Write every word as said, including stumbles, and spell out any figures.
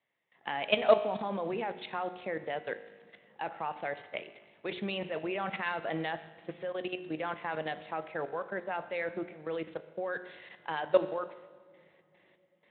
Uh, in Oklahoma, we have child care deserts across our state, which means that we don't have enough facilities, we don't have enough child care workers out there who can really support uh, the work